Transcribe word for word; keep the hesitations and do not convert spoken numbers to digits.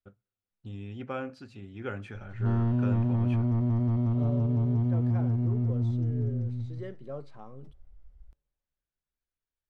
你一般自己一个人去还是跟朋友去？嗯，要看，如果是时间比较长，